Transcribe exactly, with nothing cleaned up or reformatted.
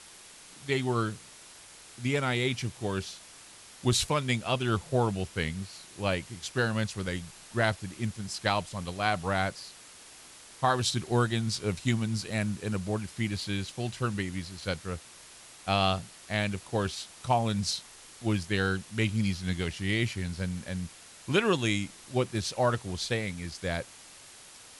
they were, the N I H, of course, was funding other horrible things, like experiments where they grafted infant scalps onto lab rats, harvested organs of humans and, and aborted fetuses, full-term babies, et cetera. Uh, and, of course, Collins was there making these negotiations. And, and literally what this article was saying is that